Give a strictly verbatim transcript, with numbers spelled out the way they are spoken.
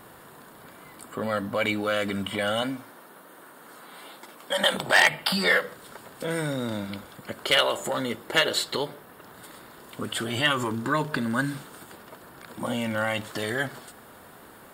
from our buddy Wagon John. And then back here, mm, a California pedestal, which we have a broken one laying right there.